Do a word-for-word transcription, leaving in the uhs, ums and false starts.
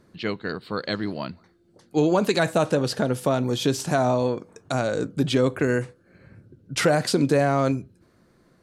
Joker for everyone. Well, one thing I thought that was kind of fun was just how uh, the Joker tracks him down